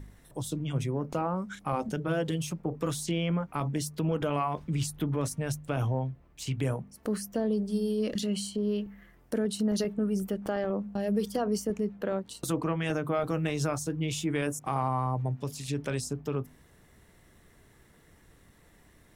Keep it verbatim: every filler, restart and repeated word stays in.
osobního života a tebe, Denčo, poprosím, abys tomu dala výstup vlastně z tvého příběhu. Spousta lidí řeší, proč neřeknu víc detailu. A já bych chtěla vysvětlit, proč. Soukromí je taková jako nejzásadnější věc a mám pocit, že tady se to